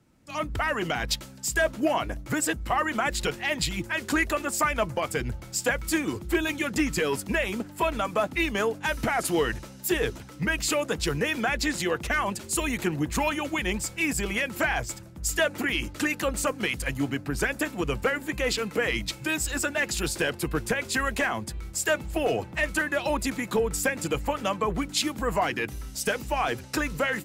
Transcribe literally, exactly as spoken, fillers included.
On Parimatch, step one, visit parimatch dot n g and click on the sign up button. Step two, fill in your details, name, phone number, email, and password. Tip, make sure that your name matches your account so you can withdraw your winnings easily and fast. Step three, click on submit and you'll be presented with a verification page. This is an extra step to protect your account. Step four, enter the O T P code sent to the phone number which you provided. Step five, click verify.